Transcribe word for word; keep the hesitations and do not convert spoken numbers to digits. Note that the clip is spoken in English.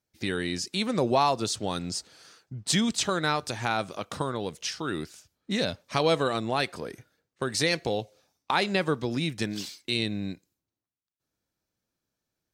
theories, even the wildest ones, do turn out to have a kernel of truth. Yeah. However unlikely. For example, I never believed in in